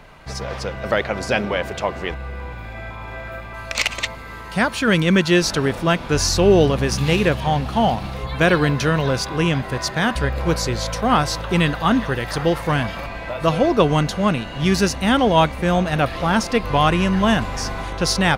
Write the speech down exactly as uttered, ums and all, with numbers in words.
It's a, it's a very kind of Zen way of photography. Capturing images to reflect the soul of his native Hong Kong, veteran journalist Liam Fitzpatrick puts his trust in an unpredictable friend. The Holga one twenty uses analog film and a plastic body and lens to snap